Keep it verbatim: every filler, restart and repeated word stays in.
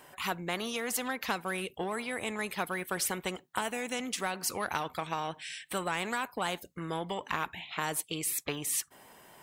have many years in recovery, or you're in recovery for something other than drugs or alcohol, the Lionrock Life mobile app has a space